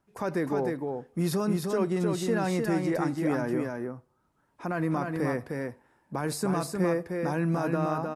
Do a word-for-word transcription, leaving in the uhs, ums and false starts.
과되고 위선적인, 위선적인 신앙이, 신앙이 되지 않기 위하여 하나님, 하나님 앞에, 앞에 말씀, 말씀 앞에, 앞에 날마다, 날마다